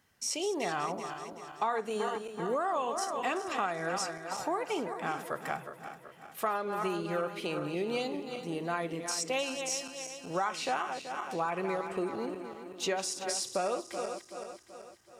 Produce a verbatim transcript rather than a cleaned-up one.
See now are the world's empires courting Africa, from the European Union, the United States, Russia. Vladimir Putin just spoke.